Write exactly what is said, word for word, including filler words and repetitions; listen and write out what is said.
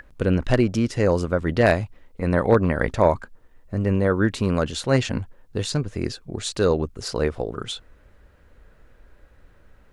but in the petty details of every day, in their ordinary talk, and in their routine legislation, their sympathies were still with the slaveholders.